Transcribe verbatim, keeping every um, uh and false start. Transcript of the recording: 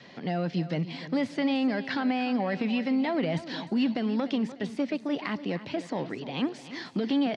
I don't know if you've been listening or coming, or if you've even noticed, we've been looking specifically at the epistle readings, looking at